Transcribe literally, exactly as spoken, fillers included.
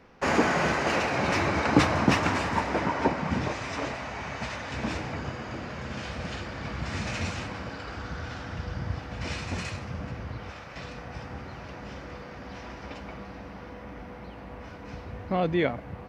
Hadi ya.